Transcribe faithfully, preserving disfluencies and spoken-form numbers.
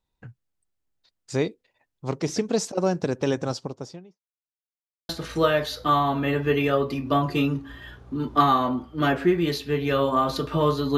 ¿Sí? Porque siempre he estado entre teletransportación y... Flex um, made a video debunking um, my previous video uh, supposedly